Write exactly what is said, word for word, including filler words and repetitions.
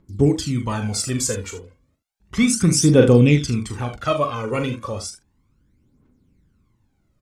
brought to you by Muslim Central. Please consider donating to help cover our running costs.